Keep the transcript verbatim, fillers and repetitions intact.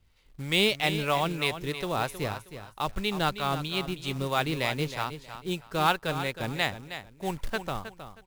में एनरॉन नेतृत्व आसेआ अपनी नाकामियें दी जिम्मेवारी लैने शा इन्कार करने कन्नै कुंठत आं।